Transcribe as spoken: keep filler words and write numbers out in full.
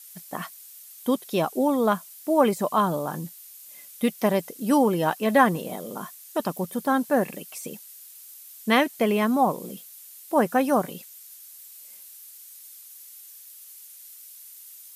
tutkija Ulla, puoliso Allan, tyttäret Julia ja Daniella, jota kutsutaan Pörriksi, näyttelijä Molli, poika Jori.